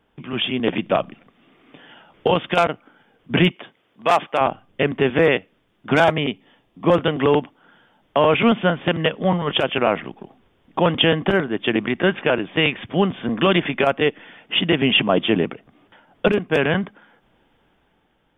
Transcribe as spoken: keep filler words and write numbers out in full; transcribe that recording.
simplu și inevitabil. Oscar, Brit, BAFTA, M T V, Grammy, Golden Globe au ajuns să însemne unul și același lucru. Concentrări de celebrități care se expun, sunt glorificate și devin și mai celebre. Rând pe rând,